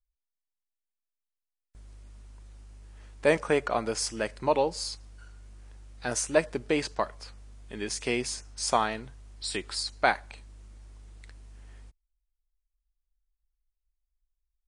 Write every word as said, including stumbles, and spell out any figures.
Then click on the Select Models and select the base part, in this case Sign Sux Back.